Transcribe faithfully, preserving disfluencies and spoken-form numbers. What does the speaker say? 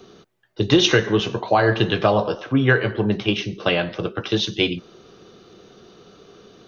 The district was required to develop a three-year implementation plan for the participating